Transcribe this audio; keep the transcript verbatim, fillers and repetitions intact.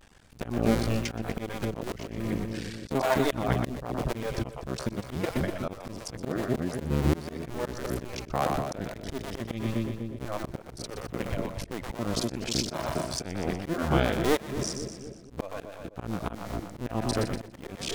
definitely trying to get into publishing. So I, you know, I'm probably a tough person to be a fan of, because it's like, where, where's the music, where's the finished product? I keep giving, you know, sort of putting out three quarters finished stuff, saying, like, here, this is, but I'm, I'm, you know, I'm starting to